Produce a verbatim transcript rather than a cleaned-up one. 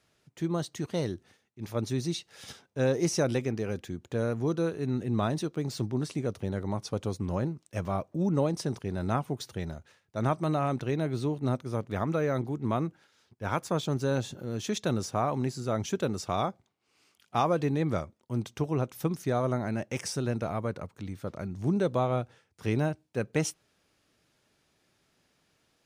Thomas Tuchel in Französisch, äh, ist ja ein legendärer Typ. Der wurde in, in Mainz übrigens zum Bundesliga-Trainer gemacht, zweitausendneun. Er war U neunzehn Trainer, Nachwuchstrainer. Dann hat man nach einem Trainer gesucht und hat gesagt, wir haben da ja einen guten Mann, der hat zwar schon sehr äh, schüchternes Haar, um nicht zu sagen schütterndes Haar, aber den nehmen wir. Und Tuchel hat fünf Jahre lang eine exzellente Arbeit abgeliefert. Ein wunderbarer Trainer, der beste